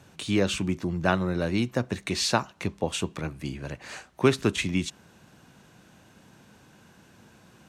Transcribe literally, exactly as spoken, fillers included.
chi ha subito un danno nella vita perché sa che può sopravvivere. Questo ci dice